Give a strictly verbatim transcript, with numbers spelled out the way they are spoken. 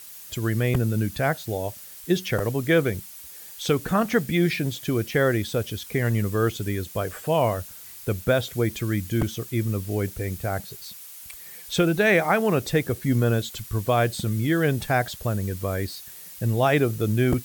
to remain in the new tax law is charitable giving. So contributions to a charity such as Cairn University is by far the best way to reduce or even avoid paying taxes. So today I want to take a few minutes to provide some year-end tax planning advice in light of the new